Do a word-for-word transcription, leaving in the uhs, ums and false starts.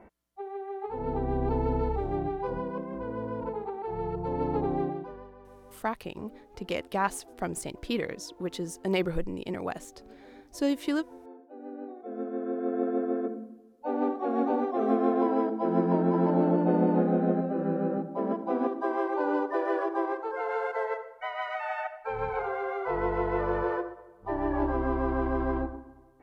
Fracking to get gas from Saint Peter's, which is a neighborhood in the inner west. So if you live